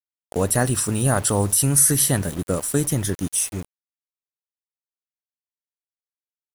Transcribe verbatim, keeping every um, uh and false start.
国加利福尼亚州金斯县的一个非建制地区。